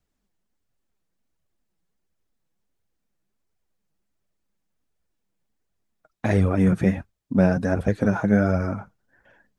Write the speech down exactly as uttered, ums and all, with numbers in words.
ايوه ايوه فاهم بقى، دي على فكرة حاجة